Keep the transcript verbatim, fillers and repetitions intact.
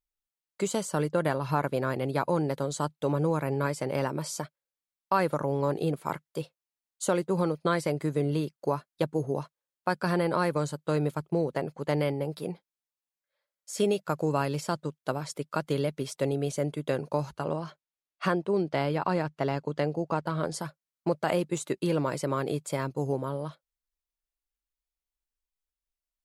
Kyseessä oli todella harvinainen ja onneton sattuma nuoren naisen elämässä. Aivorungon infarkti. Se oli tuhonnut naisen kyvyn liikkua ja puhua, vaikka hänen aivonsa toimivat muuten kuten ennenkin. Sinikka kuvaili satuttavasti Kati Lepistö-nimisen tytön kohtaloa. Hän tuntee ja ajattelee kuten kuka tahansa, mutta ei pysty ilmaisemaan itseään puhumalla.